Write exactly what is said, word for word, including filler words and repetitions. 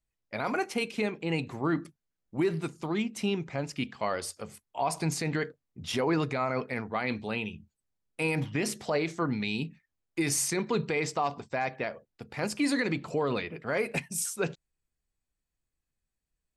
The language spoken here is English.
And I'm going to take him in a group with the three-team Penske cars of Austin Cindric, Joey Logano, and Ryan Blaney. And this play for me is simply based off the fact that the Penskes are going to be correlated, right?